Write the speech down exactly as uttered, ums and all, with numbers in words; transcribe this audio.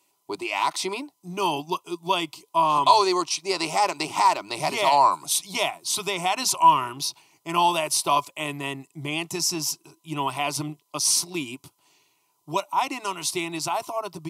With the axe, you mean? No, like um. Oh, they were. Yeah, they had him. They had him. They had yeah, his arms. Yeah, so they had his arms and all that stuff, and then Mantis is, you know, has him asleep. What I didn't understand is I thought at the